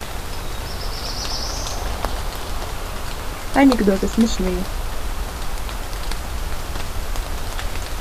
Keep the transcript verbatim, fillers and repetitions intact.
Анекдоты смешные.